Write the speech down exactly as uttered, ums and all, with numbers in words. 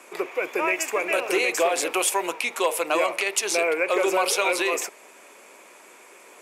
The, at the no, next one. But the there, guys, one. It was from a kick-off and no yeah. one catches no, it. Over Marcel Z.